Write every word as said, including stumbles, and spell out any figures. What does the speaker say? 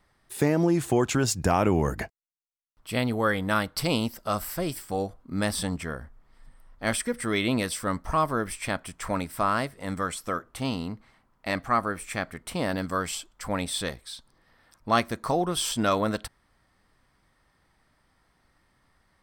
family fortress dot org. January nineteenth, a faithful messenger. Our scripture reading is from Proverbs chapter twenty-five and verse thirteen and Proverbs chapter ten and verse twenty-six. Like the coldest snow in the t-